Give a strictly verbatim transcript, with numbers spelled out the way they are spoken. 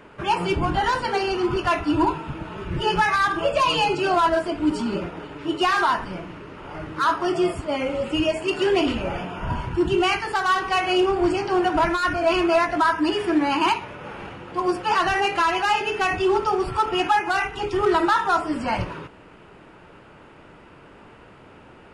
Press रिपोर्टरों से मैं ये विनती करती हूँ कि एक बार आप भी जाइए एनजीओ वालों से पूछिए कि क्या बात है, आप कोई चीज सीरियसली क्यों नहीं ले रहे। क्योंकि मैं तो सवाल कर रही हूँ, मुझे तो उन लोग भरमा दे रहे हैं, मेरा तो बात नहीं सुन रहे हैं। तो उस पर अगर मैं कार्यवाही भी करती हूँ तो उसको पेपर वर्क के थ्रू लंबा प्रोसेस जाएगा।